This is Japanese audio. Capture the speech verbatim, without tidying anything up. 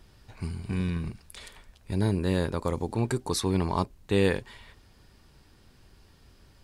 うん、うん、いやなんでだから僕も結構そういうのもあって